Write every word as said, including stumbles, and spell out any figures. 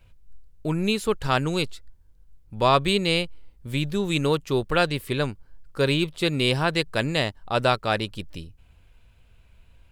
उन्नी सौ ठानुएं च, बॉबी ने विधु विनोद चोपड़ा दी फिल्म करीब च नेहा दे कन्नै अदाकारी कीती।